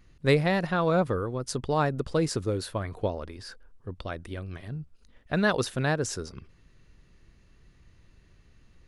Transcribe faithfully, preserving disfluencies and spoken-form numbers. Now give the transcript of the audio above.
"They had, however, what supplied the place of those fine qualities," replied the young man, "and that was fanaticism."